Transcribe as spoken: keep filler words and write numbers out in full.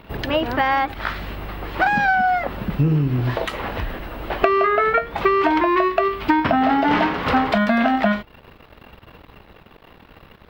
Me first. Hmm.